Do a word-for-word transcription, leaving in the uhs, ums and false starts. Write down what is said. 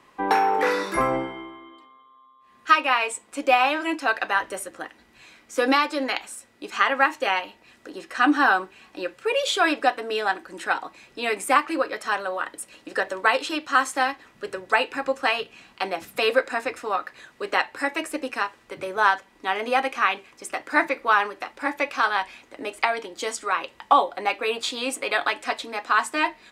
Hi guys, today we're going to talk about discipline. So imagine this, you've had a rough day, but you've come home and you're pretty sure you've got the meal under control. You know exactly what your toddler wants. You've got the right shaped pasta with the right purple plate and their favorite perfect fork with that perfect sippy cup that they love, not any other kind, just that perfect one with that perfect color that makes everything just right. Oh, and that grated cheese, they don't like touching their pasta?